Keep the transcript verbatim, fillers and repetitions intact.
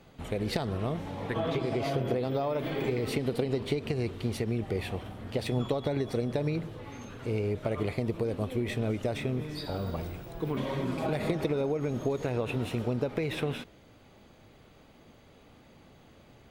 Realizando, ¿no? El cheque que se está entregando ahora, eh, ciento treinta cheques de quince mil pesos, que hacen un total de treinta mil eh, para que la gente pueda construirse una habitación o un baño. ¿Cómo? La gente lo devuelve en cuotas de doscientos cincuenta pesos.